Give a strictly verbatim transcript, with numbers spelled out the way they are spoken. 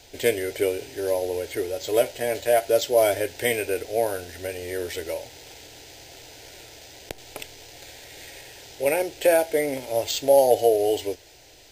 continue until you're all the way through. That's a left-hand tap. That's why I had painted it orange many years ago. When I'm tapping uh, small holes with